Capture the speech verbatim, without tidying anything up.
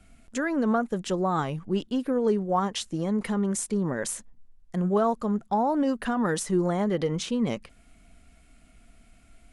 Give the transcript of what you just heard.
During the month of July, we eagerly watched the incoming steamers and welcomed all newcomers who landed in Chinook.